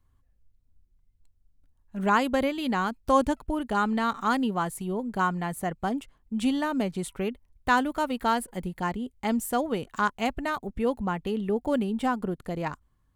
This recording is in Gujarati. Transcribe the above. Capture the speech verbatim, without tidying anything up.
રાયબરેલીના તૌધકપુર ગામના આ નિવાસીઓ ગામના સરપંચ, જિલ્લા મેજીસ્ટ્રેટ, તાલુકા વિકાસ અધિકારી એમ સૌએ આ એપના ઉપયોગ માટે લોકોને જાગૃત કર્યા.